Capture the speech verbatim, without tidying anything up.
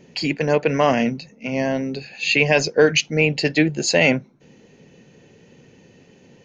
keep an open mind, and she has urged me to do the same.